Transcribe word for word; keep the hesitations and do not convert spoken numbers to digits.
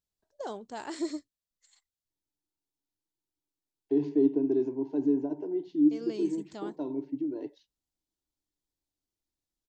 Não, tá? Perfeito, Andresa. Eu vou fazer exatamente isso e depois Beleza, eu vou te então. contar o meu feedback.